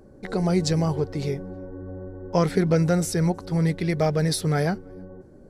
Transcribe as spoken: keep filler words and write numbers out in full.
कमाई जमा होती है। और फिर बंधन से मुक्त होने के लिए बाबा ने सुनाया,